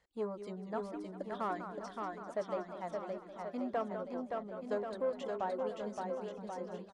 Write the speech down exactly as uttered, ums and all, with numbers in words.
You will do nothing of the kind, said Lady Helena, indomitable, though tortured by weakness and weakness.